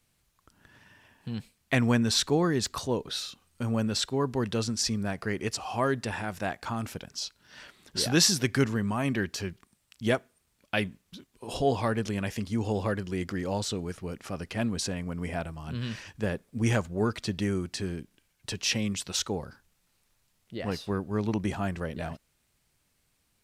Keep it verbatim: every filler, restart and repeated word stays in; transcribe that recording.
Hmm. And when the score is close and when the scoreboard doesn't seem that great, it's hard to have that confidence. Yeah. So this is the good reminder to, yep, I wholeheartedly, and I think you wholeheartedly agree also with what Father Ken was saying when we had him on, mm-hmm. that we have work to do to to change the score. Yes. Like we're we're a little behind right yeah. now.